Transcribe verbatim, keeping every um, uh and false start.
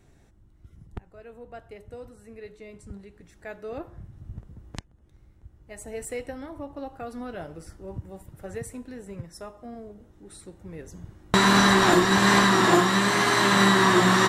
Agora eu vou bater todos os ingredientes no liquidificador. Essa receita eu não vou colocar os morangos, vou, vou fazer simplesinha, só com o, o suco mesmo.